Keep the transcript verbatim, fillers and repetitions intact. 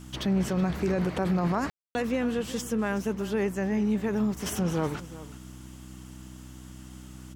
Pszczenicą na chwilę do Tarnowa, ale wiem, że wszyscy mają za dużo jedzenia i nie wiadomo, co z tym zrobić.